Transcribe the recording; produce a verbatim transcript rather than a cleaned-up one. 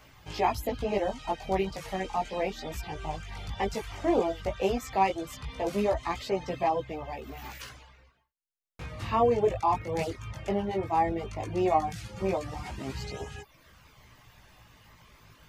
just the theater according to current operations tempo, and to prove the A C E guidance that we are actually developing right now. How we would operate in an environment that we are, we are not used to.